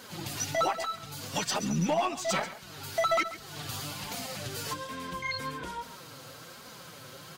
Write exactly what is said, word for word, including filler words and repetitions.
What? What a monster!